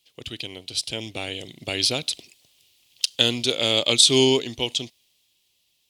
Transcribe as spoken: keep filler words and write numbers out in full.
what we can understand by um, by that. And uh, also important